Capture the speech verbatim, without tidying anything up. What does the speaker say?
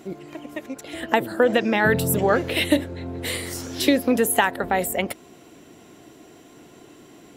I've heard that marriages work. Choosing to sacrifice and